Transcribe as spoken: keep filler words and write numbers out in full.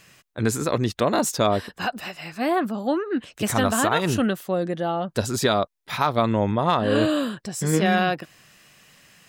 Und es ist auch nicht Donnerstag. Warum? Wie Gestern war sein? Doch schon eine Folge da. Das ist ja paranormal. Das ist ja...